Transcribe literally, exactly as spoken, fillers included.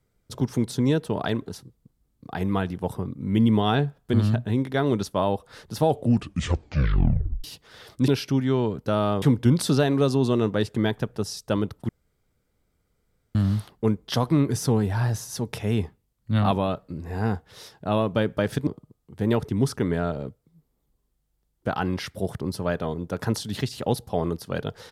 gut funktioniert, so ein, einmal die Woche minimal bin mhm. ich hingegangen und das war auch, das war auch gut. Ich habe nicht im Studio da, nicht um dünn zu sein oder so, sondern weil ich gemerkt habe, dass ich damit gut mhm. und Joggen ist so, ja, es ist okay. Ja. Aber ja, aber bei, bei Fitness werden ja auch die Muskeln mehr beansprucht und so weiter und da kannst du dich richtig auspowern und so weiter.